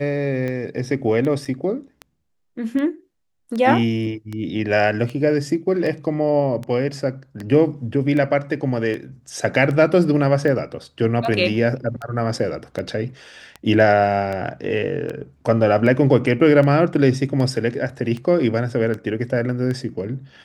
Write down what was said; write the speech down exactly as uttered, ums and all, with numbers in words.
eh, es secuela o sequel. Ujú. ¿Ya? Y, y- y la lógica de sequel es como poder sacar. Yo, yo vi la parte como de sacar datos de una base de datos. Yo no Ok. aprendí a armar una base de datos, ¿cachai? Y la, eh, cuando la hablas con cualquier programador, tú le decís como select asterisco y van a saber al tiro que está hablando de sequel.